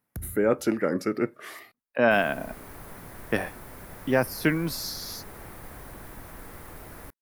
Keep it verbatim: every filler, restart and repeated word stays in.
fair tilgang til det. Uh, ja, jeg synes